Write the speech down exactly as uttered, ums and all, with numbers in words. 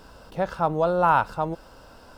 แค่คำว่าหลากคำ